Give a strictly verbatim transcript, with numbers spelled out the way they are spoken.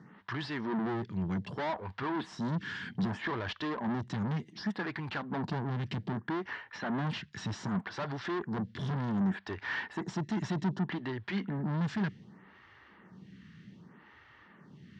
plus évolué en Web trois, on peut aussi, bien sûr, l'acheter en Ether. Juste avec une carte bancaire ou avec Apple Pay, ça marche, c'est simple. Ça vous fait votre premier N F T. C'était, c'était toute l'idée. Puis, on a fait la